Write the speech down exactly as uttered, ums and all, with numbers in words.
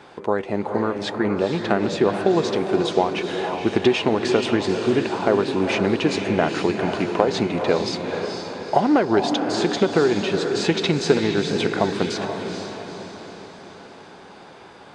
Right hand corner of the screen at any time to see our full listing for this watch, with additional accessories included, high-resolution images, and naturally complete pricing details. On my wrist, six and a third inches, sixteen centimeters in circumference.